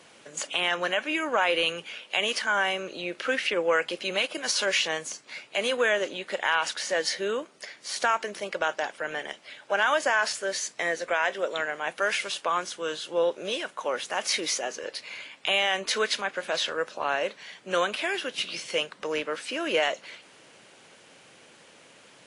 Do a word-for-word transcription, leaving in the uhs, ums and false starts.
And whenever you're writing, anytime you proof your work, if you make an assertion anywhere that you could ask says who, stop and think about that for a minute. When I was asked this as a graduate learner, my first response was, well, me, of course, that's who says it. And to which my professor replied, no one cares what you think, believe, or feel yet.